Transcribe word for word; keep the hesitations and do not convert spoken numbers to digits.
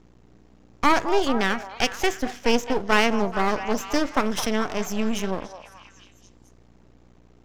Oddly enough, access to Facebook via mobile was still functional as usual.